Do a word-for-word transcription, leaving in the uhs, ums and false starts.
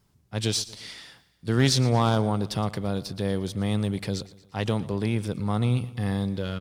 I just, the reason why I wanted to talk about it today was mainly because I don't believe that money and uh,